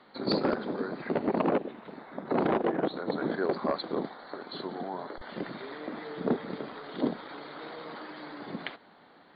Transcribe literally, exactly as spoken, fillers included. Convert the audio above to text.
to Salisbury. Here's Nestle Field Hospital in Suwon.